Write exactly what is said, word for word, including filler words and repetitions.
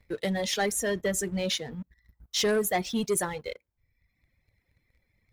in a Schleicher designation shows that he designed it.